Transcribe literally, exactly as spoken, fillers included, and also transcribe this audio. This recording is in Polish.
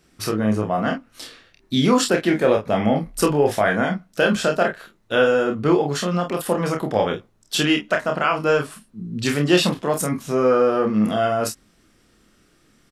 zorganizowane. I już te kilka lat temu, co było fajne, ten przetarg e, był ogłoszony na platformie zakupowej. Czyli tak naprawdę dziewięćdziesiąt procent e,